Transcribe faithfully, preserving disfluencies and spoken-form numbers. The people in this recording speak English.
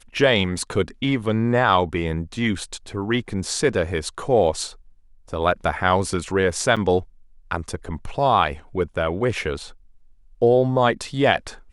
James could even now be induced to reconsider his course, to let the houses reassemble, and to comply with their wishes. All might yet